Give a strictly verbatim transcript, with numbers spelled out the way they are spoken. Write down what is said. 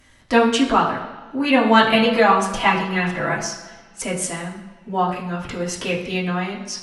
"Don't you bother. We don't want any girls tagging after us," said Sam, walking off to escape the annoyance.